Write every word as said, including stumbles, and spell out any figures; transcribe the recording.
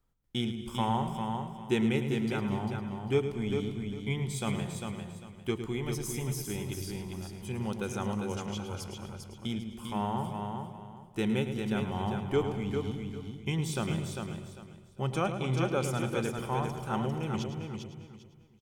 Il prend des médicaments depuis une semaine. depuis مثل سینس تو انگلیسی میمونه. میتونی مدت زمان رو باش مشخص بکنی. Il prend des médicaments depuis une semaine. منتها اینجا داستان فعل prend تموم نمیشه.